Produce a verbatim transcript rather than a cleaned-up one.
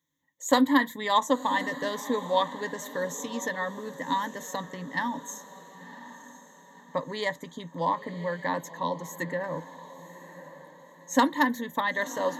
Sometimes we also find that those who have walked with us for a season are moved on to something else. But we have to keep walking where God's called us to go. Sometimes we find ourselves